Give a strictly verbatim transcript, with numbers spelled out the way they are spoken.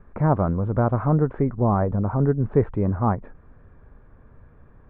cavern was about a hundred feet wide and a hundred fifty in height.